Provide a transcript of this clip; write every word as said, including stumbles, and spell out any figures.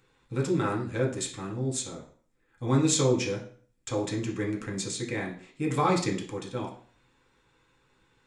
The little man heard this plan also, and when the soldier told him to bring the princess again, he advised him to put it off.